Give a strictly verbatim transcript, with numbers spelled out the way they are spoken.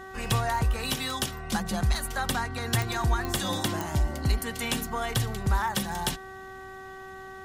Boy, I gave you, but you messed up again and you want to. Little things, boy, do matter.